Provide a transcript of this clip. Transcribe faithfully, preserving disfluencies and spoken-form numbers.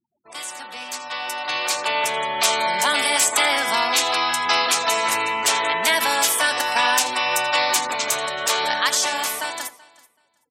This could be the longest day of all. I never felt the crowd, but I sure felt the